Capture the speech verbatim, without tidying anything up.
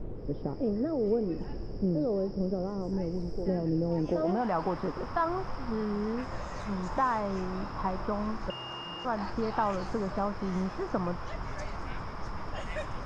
的小孩。哎、欸，那我问你，嗯、这个我从小到大没有问过。没有，你没有问过，我没有聊过这个。当时你在台中突然接到了这个消息，你是什么